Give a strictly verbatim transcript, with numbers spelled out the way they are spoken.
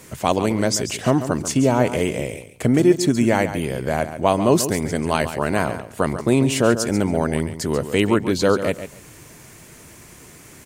The following message comes from T I A A, committed to the idea that while most things in life run out, from clean shirts in the morning to a favorite dessert at